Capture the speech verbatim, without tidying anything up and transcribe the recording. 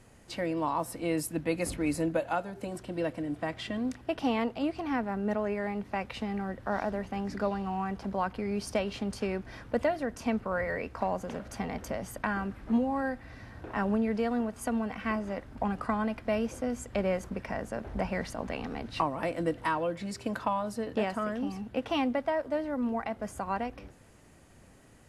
Hearing loss is the biggest reason, but other things can be like an infection? It can. You can have a middle ear infection or, or other things going on to block your eustachian tube, but those are temporary causes of tinnitus. Um, more uh, when you're dealing with someone that has it on a chronic basis, it is because of the hair cell damage. All right, and then allergies can cause it yes, at times? Yes, it can. It can, but th those are more episodic.